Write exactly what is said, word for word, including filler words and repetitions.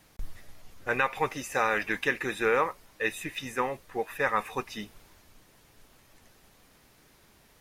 Un apprentissage de quelques heures est suffisant pour faire un frottis.